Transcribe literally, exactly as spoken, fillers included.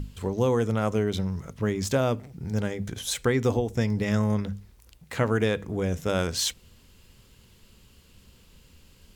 were lower than others and raised up. And then I sprayed the whole thing down, covered it with a